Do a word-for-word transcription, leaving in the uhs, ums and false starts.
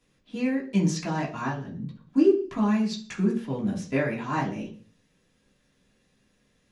Here in Sky Island, we prize truthfulness very highly.